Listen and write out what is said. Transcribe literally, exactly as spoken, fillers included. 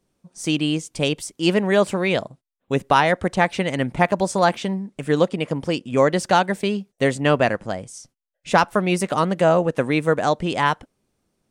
C Ds, tapes, even reel-to-reel. With buyer protection and impeccable selection, if you're looking to complete your discography, there's no better place. Shop for music on the go with the Reverb L P app,